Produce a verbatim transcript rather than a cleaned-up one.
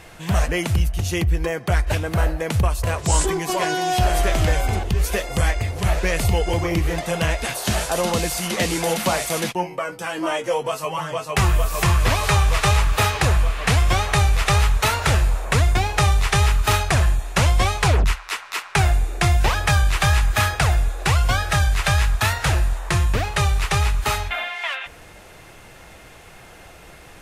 Ladies keep shaping their back and the man then bust that one finger scan. Step left, step right, bare smoke we're waving tonight. I don't wanna see any more fights. I'm in boom bam time, my girl bust a wine, bust a wine, bust a wine.